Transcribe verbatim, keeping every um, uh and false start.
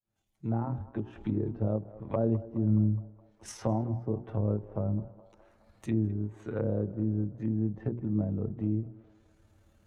nachgespielt habe, weil ich diesen Song so toll fand. Dieses, äh, diese, diese Titelmelodie.